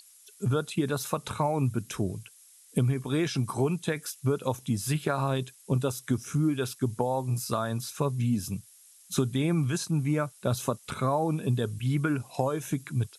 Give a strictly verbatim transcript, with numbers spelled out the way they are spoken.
wird hier das Vertrauen betont. Im hebräischen Grundtext wird auf die Sicherheit und das Gefühl des Geborgenseins verwiesen. Zudem wissen wir, dass Vertrauen in der Bibel häufig mit